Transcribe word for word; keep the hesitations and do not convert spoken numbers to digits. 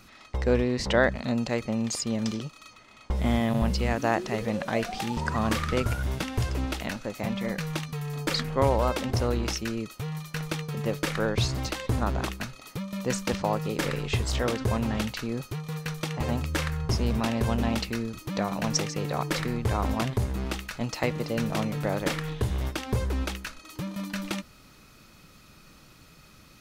go to start and type in C M D, and once you have that, type in ipconfig and click enter. Scroll up until you see the first, not that one, this default gateway. It should start with one ninety-two, I think. See, mine is one ninety-two dot one sixty-eight dot two dot one, and type it in on your browser.